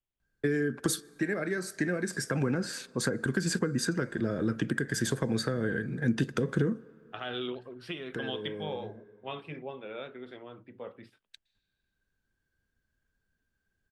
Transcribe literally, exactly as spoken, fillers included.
Eh, pues tiene varias, tiene varias que están buenas. O sea, creo que sí sé cuál dices, la, que- la, la típica que se hizo famosa en, en TikTok, creo. Ajá, el- sí, como Pero tipo One Hit Wonder, ¿verdad? Creo que se llama el tipo de artista.